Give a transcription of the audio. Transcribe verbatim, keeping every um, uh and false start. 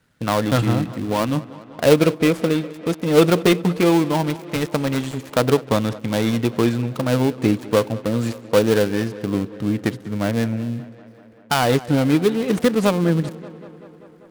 final ali uhum. de, de um ano. Aí eu dropei, eu falei, tipo assim, eu dropei porque eu normalmente tenho essa mania de ficar dropando, assim, mas depois eu nunca mais voltei. Tipo, eu acompanho os spoilers às vezes pelo Twitter e tudo mais, mas não... Ah, esse meu amigo, ele, ele sempre usava o mesmo...